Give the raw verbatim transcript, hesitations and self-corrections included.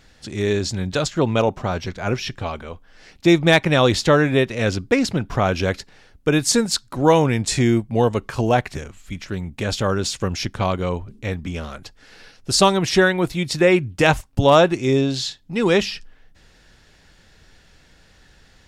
is an industrial metal project out of Chicago. Dave McAnally started it as a basement project, but it's since grown into more of a collective featuring guest artists from Chicago and beyond. The song I'm sharing with you today, Deaf Blood, is newish.